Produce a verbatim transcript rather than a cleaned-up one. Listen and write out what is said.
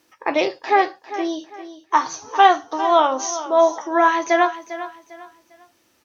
and it could be as thin blue smoke rising up